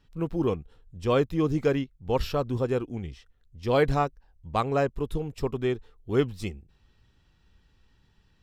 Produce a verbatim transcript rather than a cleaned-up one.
প্রশ্নপূরণ, জয়তী অধিকারী, বর্ষা, দুহাজার উনিশ। জয়ঢাক, বাংলায় প্রথম ছোটদের ওয়েবজিন